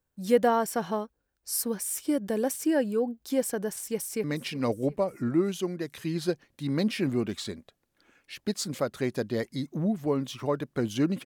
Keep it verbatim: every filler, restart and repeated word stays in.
यदा सः स्वस्य दलस्य योग्यसदस्यस्य Menschen in Europa Lösungen der Krise, die menschenwürdig sind. Spitzenvertreter der E U wollen sich heute persönlich